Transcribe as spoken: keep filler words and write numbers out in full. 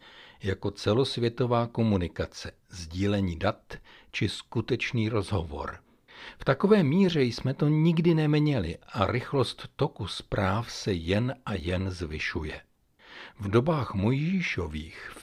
jako celosvětová komunikace, sdílení dat či skutečný rozhovor. V takové míře jsme to nikdy neměli a rychlost toku zpráv se jen a jen zvyšuje. V dobách Mojžíšových v